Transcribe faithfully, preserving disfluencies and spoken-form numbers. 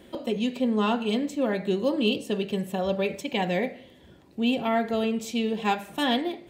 that you can log into our Google Meet so we can celebrate together. We are going to have fun